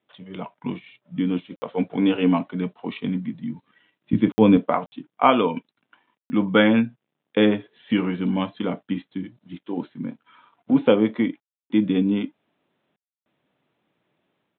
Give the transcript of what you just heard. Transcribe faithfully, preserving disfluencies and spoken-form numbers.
activer la cloche de notification pour ne rien manquer des prochaines vidéos. Si c'est fait, on est parti. Alors, le Bayern est sérieusement sur la piste Victor Osimhen. Vous savez que les derniers